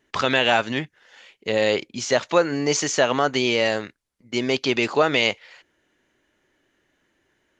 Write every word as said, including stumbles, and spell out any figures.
Première Avenue. Euh, ils servent pas nécessairement des, euh, des mets québécois, mais